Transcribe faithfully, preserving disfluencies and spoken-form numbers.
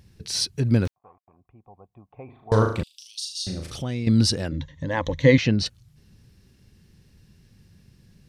its administration, people that do casework and processing of claims and, and applications.